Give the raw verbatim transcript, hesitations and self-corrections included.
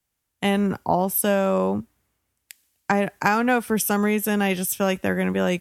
And also, I I don't know, for some reason, I just feel like they're going to be like,